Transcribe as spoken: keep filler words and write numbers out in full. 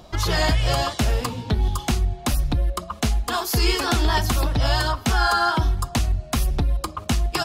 No season lasts forever.